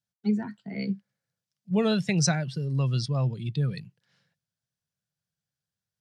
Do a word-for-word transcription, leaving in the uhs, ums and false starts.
Exactly. One of the things I absolutely love as well, what you're doing,